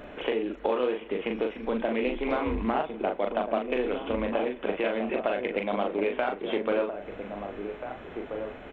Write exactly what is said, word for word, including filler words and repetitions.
Es el oro de setecientos cincuenta milésimas más la cuarta parte de los otros metales, precisamente para que tenga más dureza y se pueda